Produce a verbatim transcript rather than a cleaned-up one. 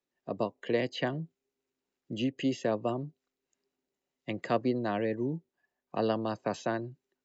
about Claire Chiang, G P Selvam, and Kavin Nareru Alamathasan